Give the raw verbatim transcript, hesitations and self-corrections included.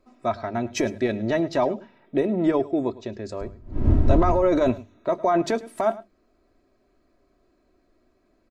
và khả năng chuyển tiền nhanh chóng đến nhiều khu vực trên thế giới. Tại bang Oregon, các quan chức phát